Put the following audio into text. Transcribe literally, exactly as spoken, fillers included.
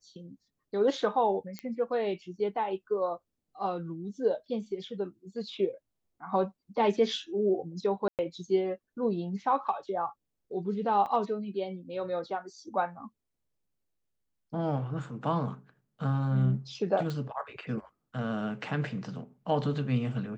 情。有的时候我们甚至会直接带一个呃炉子，便携式的炉子去，然后带一些食物，我们就会直接露营烧烤这样。我不知道澳洲那边你们有没有这样的习惯呢？哦，那很棒啊。嗯，嗯，是的。就是 barbecue，呃，camping 这种，澳洲这边也很流